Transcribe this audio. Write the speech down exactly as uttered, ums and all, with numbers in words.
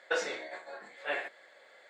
Assim, é.